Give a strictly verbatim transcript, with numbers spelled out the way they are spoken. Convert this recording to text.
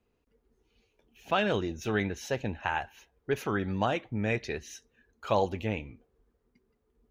Finally, during the second half, referee Mike Mathis called the game.